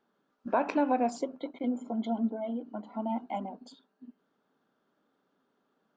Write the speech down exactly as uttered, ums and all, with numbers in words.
Butler war das siebte Kind von John Bray und Hannah Annett.